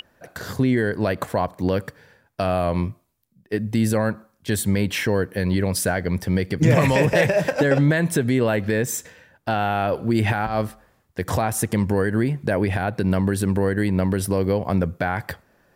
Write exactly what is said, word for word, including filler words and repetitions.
clear, like cropped look. Um, it, these aren't just made short and you don't sag them to make it normal. Yeah. They're meant to be like this. Uh, we have the classic embroidery that we had, the numbers embroidery, numbers logo on the back